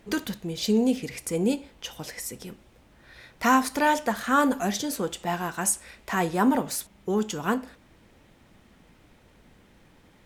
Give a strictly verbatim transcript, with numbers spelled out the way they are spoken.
өдөр тутмын шингэний хэрэгцээний чухал хэсэг юм. Та Австральд хаана оршин сууж байгаагаас та ямар ус ууж байгаа нь